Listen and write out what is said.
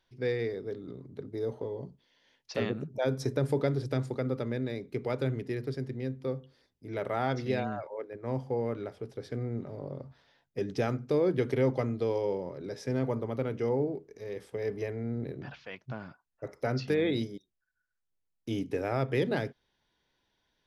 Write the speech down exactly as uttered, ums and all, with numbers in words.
de- del, del videojuego. Sí, Tal vez se ¿no? está, se está enfocando, se está enfocando también en que pueda transmitir estos sentimientos y la rabia Sí, o el enojo, la frustración o el llanto. Yo creo cuando la escena cuando matan a Joe eh, fue bien perfecta. impactante Sí, y, y te daba pena.